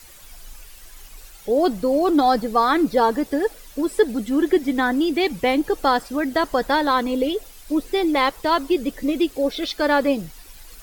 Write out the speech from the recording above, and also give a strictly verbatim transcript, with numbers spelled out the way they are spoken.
ओह् दो नौजवान जागत उस बजुर्ग जनानी दे बैंक पासवर्ड दा पता लाने लेई उसदे लैपटाप गी दिक्खने दी कोशश करा दे न।